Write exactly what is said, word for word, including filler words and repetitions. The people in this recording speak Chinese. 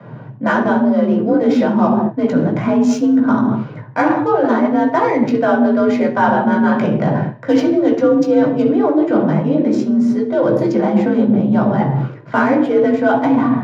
拿到那个礼物的时候那种的开心哈。而后来呢，当然知道那都是爸爸妈妈给的，可是那个中间也没有那种埋怨的心思，对我自己来说也没有哎，反而觉得说，哎呀，